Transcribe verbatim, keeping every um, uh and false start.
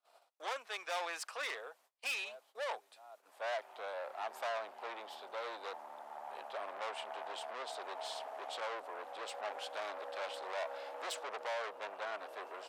One thing, though, is clear. He won't. Not. In fact, uh, I'm filing pleadings today that it's on a motion to dismiss that it's it's over. It just won't stand the test of the law. This would have already been done if it was